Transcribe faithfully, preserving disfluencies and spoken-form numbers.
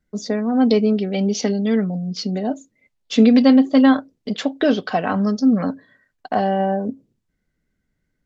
çalışıyorum ama dediğim gibi endişeleniyorum onun için biraz. Çünkü bir de mesela çok gözü kara, anladın mı? Eee